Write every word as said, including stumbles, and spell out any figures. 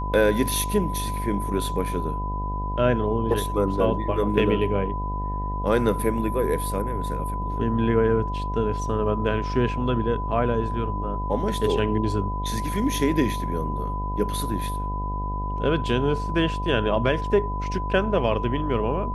e, yetişkin çizgi film furyası başladı. Aynen onu diyecektim. Postman'ler, South Park, bilmem Family neler. Guy. Aynen Family Guy efsane mesela Family Guy. Family Guy evet cidden efsane. Ben de yani şu yaşımda bile hala izliyorum daha. Ama işte geçen gün izledim. Çizgi filmin şeyi değişti bir anda. Yapısı değişti. Evet, jenresi değişti yani. Belki de küçükken de vardı bilmiyorum ama